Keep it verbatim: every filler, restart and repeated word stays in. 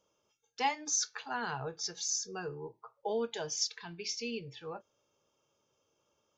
Dense clouds of smoke or dust can be seen through a